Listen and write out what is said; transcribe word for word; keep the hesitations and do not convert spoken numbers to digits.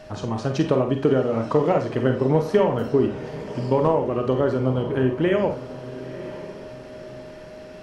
Insomma, sancito la vittoria della Corrasi che va in promozione, poi il Bonovo, la Dorasi andando ai playoff.